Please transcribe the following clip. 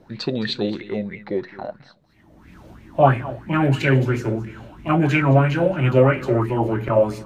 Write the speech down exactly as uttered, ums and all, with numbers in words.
continuously in good hands. Hi, my name's James Little. I'm the General Manager and the Director of Volvo Cars.